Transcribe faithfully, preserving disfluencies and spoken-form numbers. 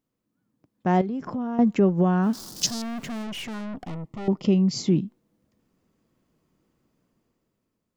Balli-Kau Jeewah, Chan Choy Siong and Poh Kay Swee.